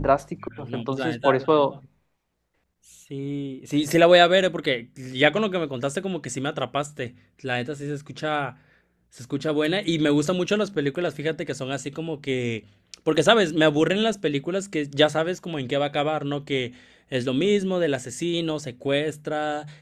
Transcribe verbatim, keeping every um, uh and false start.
drásticos, No, pues la entonces por neta, eso, sí, sí, sí la voy a ver, eh, porque ya con lo que me contaste como que sí me atrapaste. La neta sí se escucha, se escucha buena y me gustan mucho las películas, fíjate que son así como que, porque sabes, me aburren las películas que ya sabes como en qué va a acabar, ¿no? Que es lo mismo del asesino, secuestra